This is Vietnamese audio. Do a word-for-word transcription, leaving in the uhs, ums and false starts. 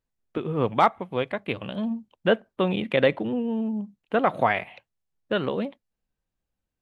tự hưởng bắp với các kiểu nữa. Đất tôi nghĩ cái đấy cũng rất là khỏe, rất là lỗi.